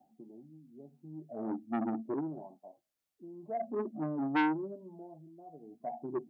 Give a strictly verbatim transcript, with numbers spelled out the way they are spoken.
یکی از بزرگترین آنها اینجا که این مهم نبوده تحصیل